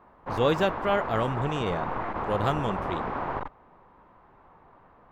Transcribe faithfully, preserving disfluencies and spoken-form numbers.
জয়যাত্ৰাৰ আৰম্ভণি এয়া, প্ৰধানমন্ত্ৰী।